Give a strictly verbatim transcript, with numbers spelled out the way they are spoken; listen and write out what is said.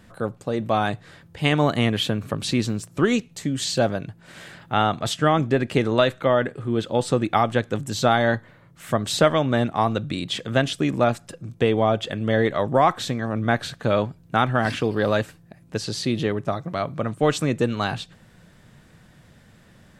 played by Pamela Anderson from seasons three to seven. Um, a strong, dedicated lifeguard who is also the object of desire from several men on the beach. Eventually left Baywatch and married a rock singer in Mexico. Not her actual real life. This is C J we're talking about. But unfortunately, it didn't last.